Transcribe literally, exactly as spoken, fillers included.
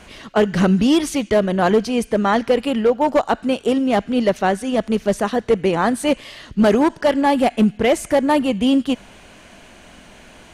और गंभीर सी टर्मिनोलॉजी इस्तेमाल करके लोगों को अपने इल्म या अपनी लफाजी या अपनी फसाहत बयान से मरूब करना या इम्प्रेस करना, ये दीन की